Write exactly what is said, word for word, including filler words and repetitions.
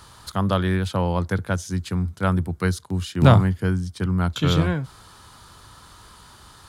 scandale, așa, o altercație, să zicem, între Andy Popescu și da. oameni, că zice lumea că... Ce